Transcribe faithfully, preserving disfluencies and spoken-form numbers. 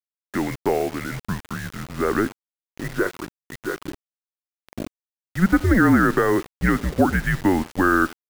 go installed and improve for users, is that right? Exactly, exactly. Cool. You said something earlier about, you know, it's important to do both, where